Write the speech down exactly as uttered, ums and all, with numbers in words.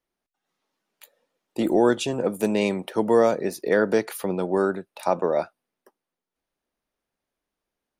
The origin of the name Tobarra is Arabic from the word "tabara".